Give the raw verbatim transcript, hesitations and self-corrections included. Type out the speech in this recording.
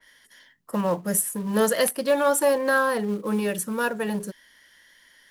Como pues no sé, es que yo no sé nada del universo Marvel, entonces